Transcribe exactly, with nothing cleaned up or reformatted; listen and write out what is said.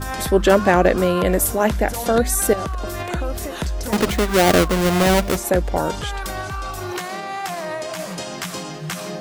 will jump out at me, and it's like that first sip of perfect temperature water when your mouth is so parched.